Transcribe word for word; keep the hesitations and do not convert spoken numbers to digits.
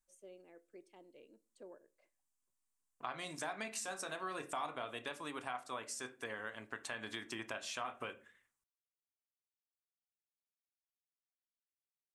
sitting there pretending to work. I mean, that makes sense. I never really thought about it. They definitely would have to like sit there and pretend to, do, to get that shot, but